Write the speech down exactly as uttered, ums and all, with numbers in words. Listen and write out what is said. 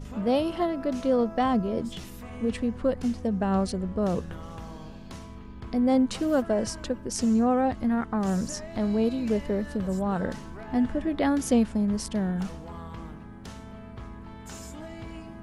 They had a good deal of baggage, which we put into the bows of the boat. And then two of us took the Senora in our arms and waded with her through the water, and put her down safely in the stern.